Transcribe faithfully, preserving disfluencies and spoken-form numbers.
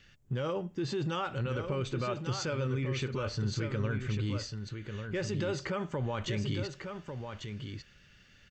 No, this is not another no, post about the seven leadership lessons we can learn from geese. We can learn yes, from it geese. does come from watching yes, geese. Yes, it does come from watching geese.